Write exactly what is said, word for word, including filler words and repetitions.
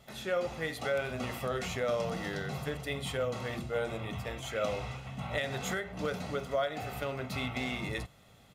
Show pays better than your first show, your fifteenth show pays better than your tenth show. And the trick with, with writing for film and T V is